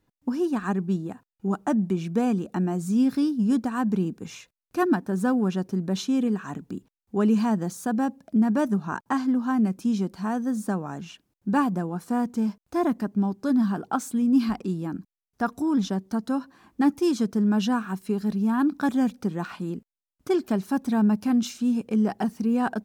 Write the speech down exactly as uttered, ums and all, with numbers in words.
وهي عربية، وأب جبالي أمازيغي يدعى بريبش. كما تزوجت البشير العربي، ولهذا السبب نبذها أهلها نتيجة هذا الزواج. بعد وفاته تركت موطنها الأصلي نهائياً. تقول جدته: نتيجة المجاعة في غريان قررت الرحيل. تلك الفترة ما كانش فيه إلا أثرياء